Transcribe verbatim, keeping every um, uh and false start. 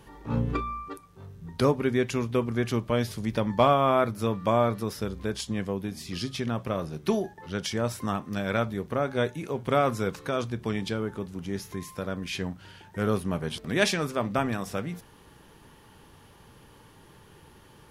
Dobry wieczór, dobry wieczór Państwu. Witam bardzo, bardzo serdecznie w audycji Życie na Pradze. Tu, rzecz jasna, Radio Praga i o Pradze w każdy poniedziałek o dwudziestej staramy się rozmawiać. No ja się nazywam Damian Sawicki.